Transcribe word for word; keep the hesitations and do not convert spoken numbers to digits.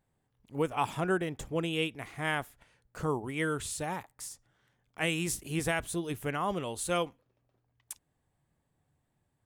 with one hundred twenty-eight and a half career sacks. I mean, he's he's absolutely phenomenal. So